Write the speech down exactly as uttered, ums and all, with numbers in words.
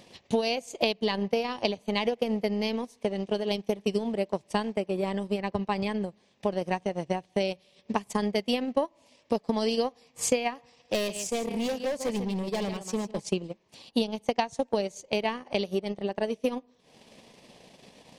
pues eh, plantea el escenario que entendemos que dentro de la incertidumbre constante que ya nos viene acompañando, por desgracia, desde hace bastante tiempo, pues como digo, sea eh, ese riesgo se disminuya lo máximo posible. Y en este caso, pues era elegir entre la tradición